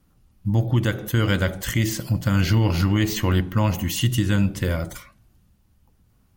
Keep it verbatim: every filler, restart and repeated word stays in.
Beaucoup d'acteurs et d'actrices ont un jour joué sur les planches du Citizen Theatre.